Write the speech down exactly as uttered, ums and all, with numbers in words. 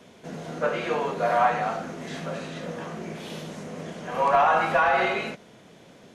तदयोदराय विश्वस्य नमो राधिकायै